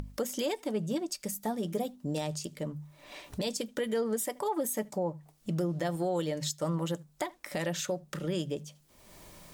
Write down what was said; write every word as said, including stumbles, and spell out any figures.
После этого девочка стала играть мячиком. Мячик прыгал высоко-высоко и был доволен, что он может так хорошо прыгать.